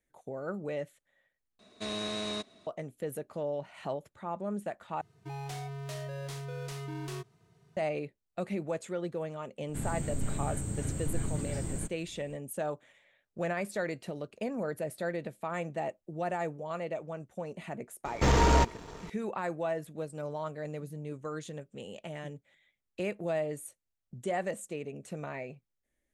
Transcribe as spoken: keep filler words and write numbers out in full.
core with and physical health problems that cause say, okay, what's really going on inside that's caused this physical manifestation? And so when I started to look inwards, I started to find that what I wanted at one point had expired. Like who I was was no longer, and there was a new version of me. And it was devastating to my